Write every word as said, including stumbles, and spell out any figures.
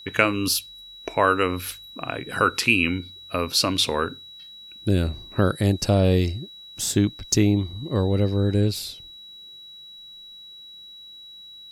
becomes part of uh, her team of some sort. Yeah, her anti-soup team or whatever it is.